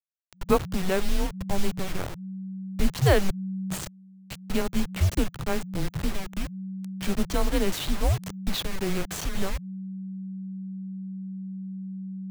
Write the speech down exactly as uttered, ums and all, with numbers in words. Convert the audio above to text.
porte l'amour en étendard. Et finalement, regardez qu'une seule phrase dans le préambule, je retiendrai la suivante, qui chante d'ailleurs si bien.